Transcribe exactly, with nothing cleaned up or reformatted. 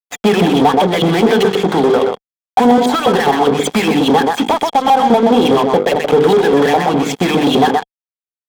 Spirulina è l'alimento del futuro. Con un solo grammo di spirulina si può sfamare un bambino, che per produrre un grammo di spirulina